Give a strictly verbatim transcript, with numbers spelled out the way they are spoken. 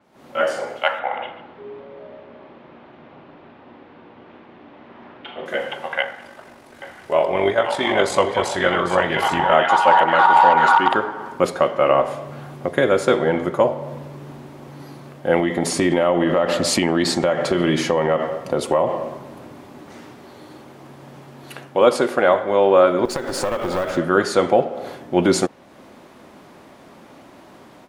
Excellent, excellent. Okay, okay. Well, when we have two units so close together, we're going to get feedback just like a microphone or a speaker. Let's cut that off. Okay, that's it. We ended the call. And we can see now we've actually seen recent activity showing up as well. Well, that's it for now. Well, uh, it looks like the setup is actually very simple. We'll do some